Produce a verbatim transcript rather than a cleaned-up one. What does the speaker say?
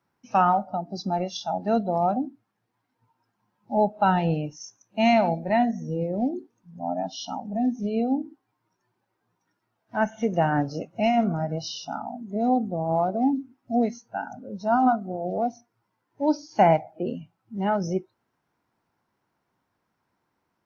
F A O, Campus Marechal Deodoro. O país é o Brasil. Bora achar o Brasil. A cidade é Marechal Deodoro. O estado de Alagoas. O C E P, né, o zip